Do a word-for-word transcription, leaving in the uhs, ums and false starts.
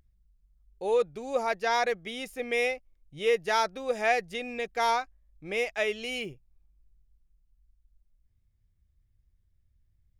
ओ दू हजार बीसमे 'ये जादू है जिन्न का' मे अयलीह।